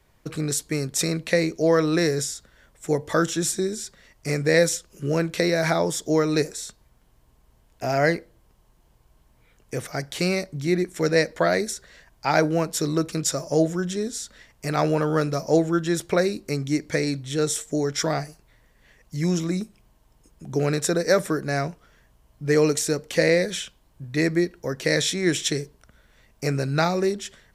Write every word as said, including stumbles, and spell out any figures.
looking to spend ten K or less for purchases, and that's one K a house or less. All right. If I can't get it for that price, I want to look into overages, and I want to run the overages play and get paid just for trying. Usually, going into the effort now, they'll accept cash, debit, or cashier's check. And the knowledge